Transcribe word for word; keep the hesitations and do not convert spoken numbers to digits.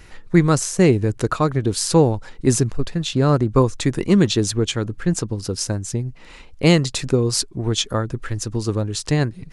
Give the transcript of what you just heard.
We must say that the cognitive soul is in potentiality both to the images which are the principles of sensing, and to those which are the principles of understanding.